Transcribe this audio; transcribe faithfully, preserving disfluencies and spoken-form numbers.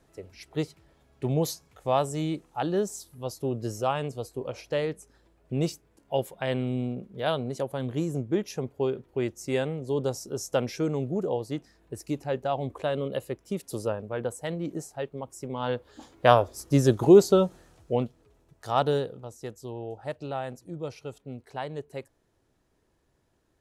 Sprich, du musst quasi alles, was du designst, was du erstellst, nicht auf einen, ja, nicht auf einen riesen Bildschirm pro projizieren, so dass es dann schön und gut aussieht. Es geht halt darum, klein und effektiv zu sein, weil das Handy ist halt maximal, ja, diese Größe und gerade was jetzt so Headlines, Überschriften, kleine Texte,